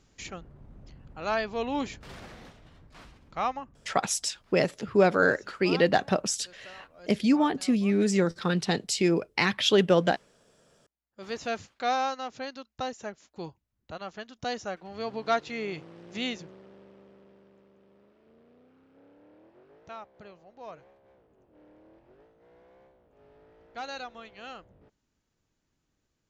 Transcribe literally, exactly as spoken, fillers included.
A la evolution. Calma. Trust with whoever created that post. If you want to use your content to actually build that. Vou ver se vai ficar na frente do Taisak. Ficou. Tá na frente do Taisak. Vamos ver o Bugatti Visio. Tá, preso. Vambora. Galera, amanhã